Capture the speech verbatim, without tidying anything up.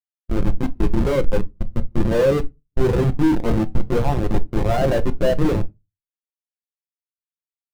Le député pilote constitutionnel pour résoudre les différends électoraux a déclaré en